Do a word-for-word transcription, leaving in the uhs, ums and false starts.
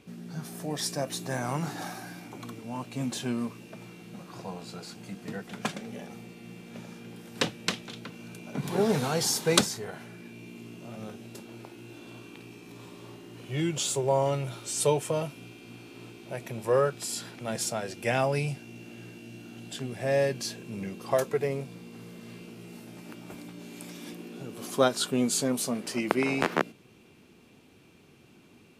Four steps down, you walk into, I'll close this and keep the air conditioning in. A really nice space here. Uh, huge salon sofa that converts, nice size galley, two heads, new carpeting. I have a flat screen Samsung T V.